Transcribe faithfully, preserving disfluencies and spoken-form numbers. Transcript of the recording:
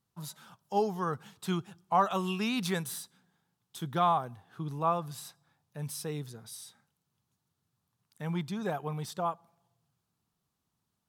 over to our allegiance to God who loves and saves us. And we do that when we stop